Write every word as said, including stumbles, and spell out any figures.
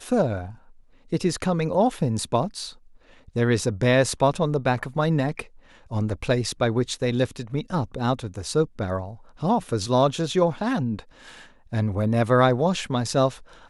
Fur. It is coming off in spots. There is a bare spot on the back of my neck, on the place by which they lifted me up out of the soap barrel, half as large as your hand. And whenever I wash myself,